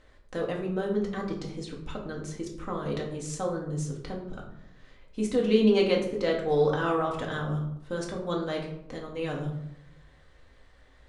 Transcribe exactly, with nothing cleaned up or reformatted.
Though every moment added to his repugnance, his pride, and his sullenness of temper, he stood leaning against the dead wall hour after hour, first on one leg, then on the other.